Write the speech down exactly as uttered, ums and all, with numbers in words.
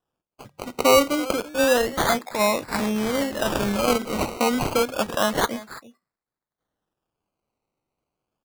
Proposing to erase, I quote, the meaning of the name is some sort of absence.